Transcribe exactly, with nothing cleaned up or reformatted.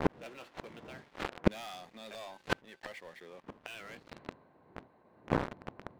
Do I have enough equipment there? Nah, not at all. You need a pressure washer, though. Yeah, right.